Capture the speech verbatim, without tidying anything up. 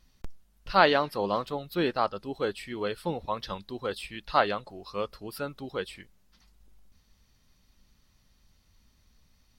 太阳走廊中最大的都会区为凤凰城都会区、太阳谷和图森都会区。